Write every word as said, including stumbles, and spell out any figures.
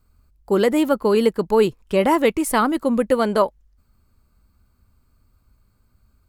குலதெய்வ கோயிலுக்கு போய் கெடா வெட்டி சாமி கும்பிட்டு வந்தோம்.